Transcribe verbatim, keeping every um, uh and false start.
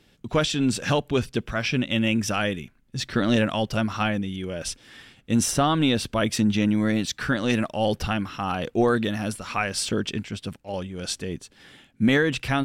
Questions help with depression and anxiety. It's currently at an all-time high in the U S Insomnia spikes in January. It's currently at an all-time high. Oregon has the highest search interest of all U S states. Marriage counseling